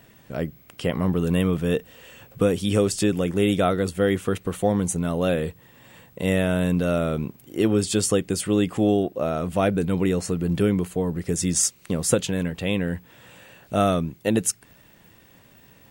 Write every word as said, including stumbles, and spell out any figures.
I can't remember the name of it, but he hosted like Lady Gaga's very first performance in L A, and um, it was just like this really cool uh, vibe that nobody else had been doing before because he's, you know, such an entertainer. Um, and it's